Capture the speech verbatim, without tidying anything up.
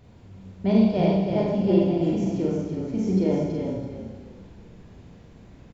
Manicare, cutting edge and physiogel.